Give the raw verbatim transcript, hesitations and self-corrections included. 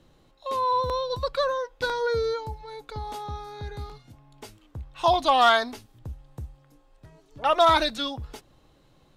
Oh, look at her belly. Oh my god. Hold on. I know how to do